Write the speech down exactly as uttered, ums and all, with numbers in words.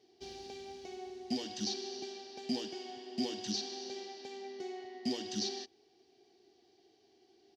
like it's, like, like it's, like it's.